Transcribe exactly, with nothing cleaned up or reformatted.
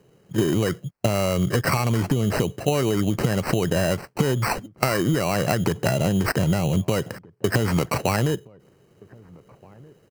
like um, economy's doing so poorly, we can't afford to have kids. Uh, you know, I, I get that. I understand that one. But because of the climate,